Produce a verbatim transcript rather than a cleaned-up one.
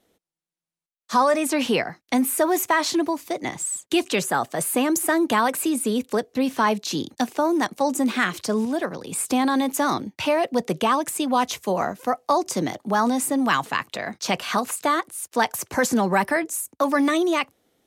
Holidays are here, and so is fashionable fitness. Gift yourself a Samsung Galaxy Z Flip three five G, a phone that folds in half to literally stand on its own. Pair it with the Galaxy Watch four for ultimate wellness and wow factor. Check health stats, flex personal records, over ninety act